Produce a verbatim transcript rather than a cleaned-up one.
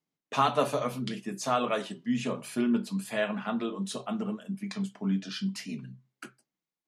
Pater veröffentlichte zahlreiche Bücher und Filme zum fairen Handel und zu anderen entwicklungspolitischen Themen.